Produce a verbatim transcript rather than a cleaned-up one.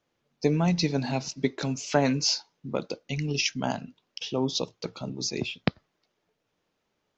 They might even have become friends, but the Englishman closed off the conversation.